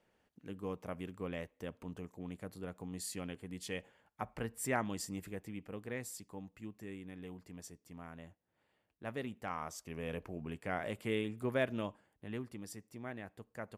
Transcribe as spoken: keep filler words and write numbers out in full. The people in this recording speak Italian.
Leggo tra virgolette appunto il comunicato della Commissione che dice: apprezziamo i significativi progressi compiuti nelle ultime settimane. La verità, scrive Repubblica, è che il governo nelle ultime settimane ha toccato